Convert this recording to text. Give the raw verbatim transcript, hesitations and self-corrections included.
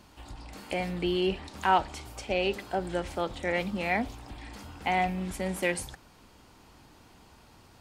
in the outtake of the filter in here, and since there's